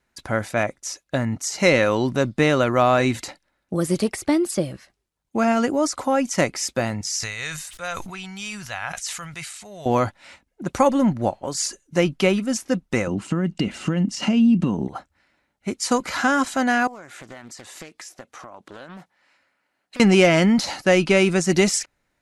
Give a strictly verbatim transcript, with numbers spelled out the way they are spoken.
perfect until the bill arrived. Was it expensive? Well, it was quite expensive, but we knew that from before. The problem was they gave us the bill for a different table. It took half an hour for them to fix the problem. In the end, they gave us a discount.